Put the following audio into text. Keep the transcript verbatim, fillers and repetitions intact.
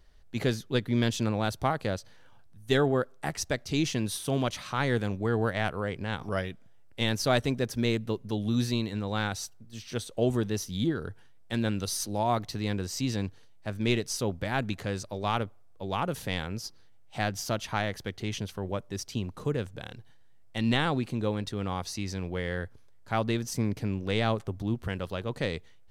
Because like we mentioned on the last podcast, there were expectations so much higher than where we're at right now. Right. And so I think that's made the, the losing in the last, just over this year, and then the slog to the end of the season have made it so bad because a lot of a lot of fans had such high expectations for what this team could have been. And now we can go into an off season where Kyle Davidson can lay out the blueprint of like, okay,